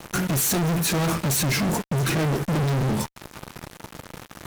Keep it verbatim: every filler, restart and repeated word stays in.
Un seul victoire à ce jour en club de Namur.